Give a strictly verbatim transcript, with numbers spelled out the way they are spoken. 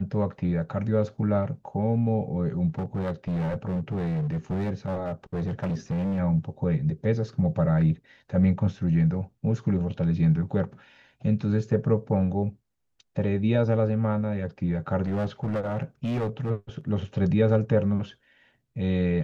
tanto actividad cardiovascular como eh, un poco de actividad de pronto de, de fuerza, puede ser calistenia, un poco de, de pesas, como para ir también construyendo músculo y fortaleciendo el cuerpo. Entonces te propongo tres días a la semana de actividad cardiovascular y otros, los tres días alternos, eh,